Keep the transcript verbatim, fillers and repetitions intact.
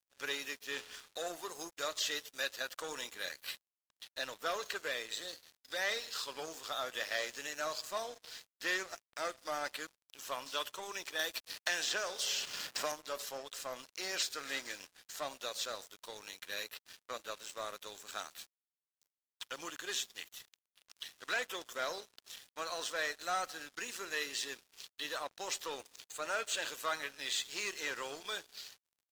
predikte over hoe dat zit met het koninkrijk. En op welke wijze wij, gelovigen uit de heidenen in elk geval, deel uitmaken van dat koninkrijk en zelfs van dat volk van eerstelingen van datzelfde koninkrijk, want dat is waar het over gaat. En moeilijker is het niet. Het blijkt ook wel, maar als wij later de brieven lezen die de apostel vanuit zijn gevangenis hier in Rome